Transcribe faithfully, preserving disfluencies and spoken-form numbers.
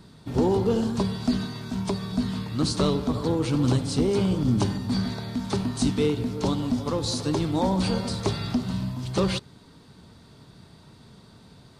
Бога, но стал похожим на тень. Теперь он просто не может. То, что